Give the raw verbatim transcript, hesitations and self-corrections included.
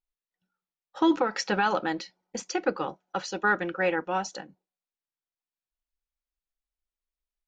Holbrook's development is typical of suburban Greater Boston.